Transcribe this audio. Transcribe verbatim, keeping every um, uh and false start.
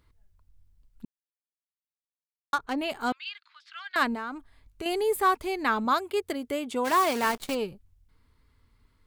અને અમીર ખુસરોના નામ તેની સાથે નામાંકિત રીતે જોડાયેલા છે.